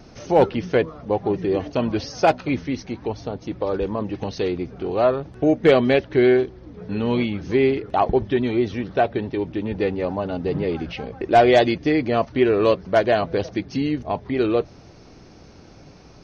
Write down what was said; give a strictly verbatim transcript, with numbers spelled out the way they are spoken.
Fort qui fait bon côté en termes de sacrifices qui consentis par les membres du conseil électoral pour permettre que nous arrivions à obtenir le résultat que nous avons obtenu dernièrement dans la dernière élection. La réalité, il y a un pile l'autre bagaille en perspective, un pile l'autre